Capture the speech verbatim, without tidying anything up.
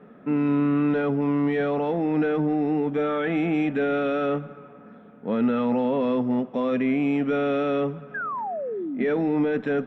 إنهم يرونه بعيدا ونراه قريبا يوم تكون